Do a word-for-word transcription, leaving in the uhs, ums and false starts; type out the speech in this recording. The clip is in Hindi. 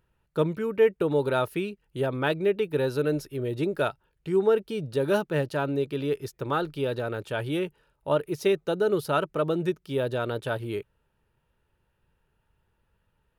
कंप्यूटेड टोमोग्राफ़ी या मैग्नेटिक रेज़ोनेंस इमेजिंग का, ट्यूमर की जगह पहचानने के लिए इस्तेमाल किया जाना चाहिए, और इसे तदनुसार प्रबंधित किया जाना चाहिए.